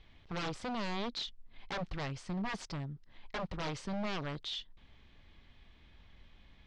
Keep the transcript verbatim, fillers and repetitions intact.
thrice in age, and thrice in wisdom, and thrice in knowledge.